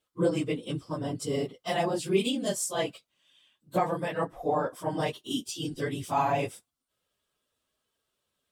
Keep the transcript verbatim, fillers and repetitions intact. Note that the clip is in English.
really been implemented. And I was reading this like government report from like eighteen thirty-five